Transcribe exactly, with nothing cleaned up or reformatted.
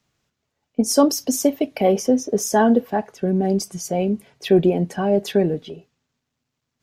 In some specific cases, a sound effect remains the same through the entire trilogy.